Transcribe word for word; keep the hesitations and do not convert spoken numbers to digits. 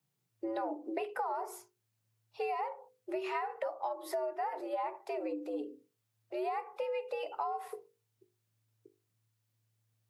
No, because here we have to observe the reactivity. Reactivity of